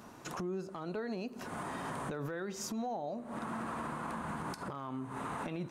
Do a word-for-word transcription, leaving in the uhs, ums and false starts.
screws underneath. They're very small. Um, and it